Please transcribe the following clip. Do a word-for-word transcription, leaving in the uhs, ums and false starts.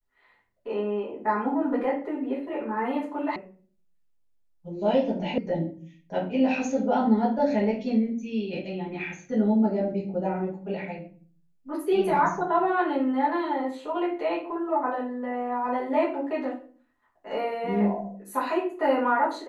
إيه، دعمهم بجد بيفرق معايا في كل حاجة. والله طب ده حلو جدا. طب ايه اللي حصل بقى النهارده خلاكي ان انت يعني حسيتي ان هم جنبك ودعمك وكل حاجه؟ بصي، ايه انتي اللي عارفة حصل؟ طبعا ان انا الشغل بتاعي كله على ال على اللاب وكده. إيه، امم. صحيت معرفش